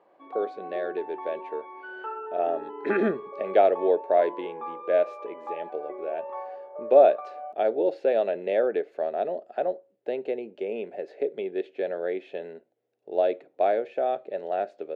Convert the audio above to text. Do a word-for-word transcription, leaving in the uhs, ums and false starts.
person narrative adventure. Um, and God of War probably being the best example of that. But I will say on a narrative front, I don't I don't think any game has hit me this generation like BioShock and Last of Us